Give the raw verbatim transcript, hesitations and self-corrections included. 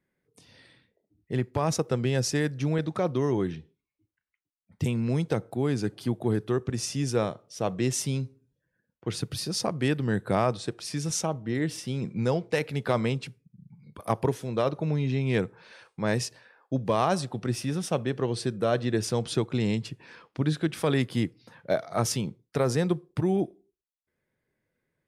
ele passa também a ser de um educador hoje. Tem muita coisa que o corretor precisa saber, sim. Pô, você precisa saber do mercado, você precisa saber, sim, não tecnicamente aprofundado como um engenheiro, mas o básico precisa saber para você dar a direção para o seu cliente. Por isso que eu te falei que, assim, trazendo para o